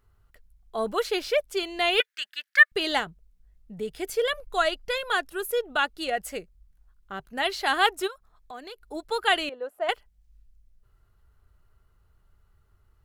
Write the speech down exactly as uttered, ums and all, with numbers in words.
অবশেষে চেন্নাইয়ের টিকিটটা পেলাম। দেখেছিলাম কয়েকটাই মাত্র সিট বাকি আছে। আপনার সাহায্য অনেক উপকারে এলো, স্যার।